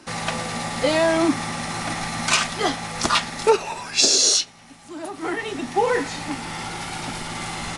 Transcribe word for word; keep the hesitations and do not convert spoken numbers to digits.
Ew. Oh, shit. It's burning the porch.